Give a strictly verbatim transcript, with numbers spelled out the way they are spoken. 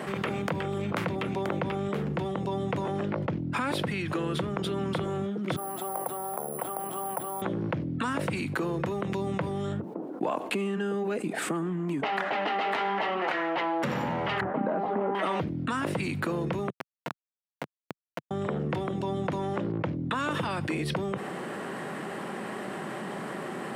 Boom, boom, boom, boom, boom, boom, boom, boom. Heart speed goes zoom, zoom, zoom, zoom, zoom, zoom, zoom, zoom, zoom. My feet go boom, boom, boom. Walking away from you. My feet go boom, boom, boom, boom, boom. My heart beats boom.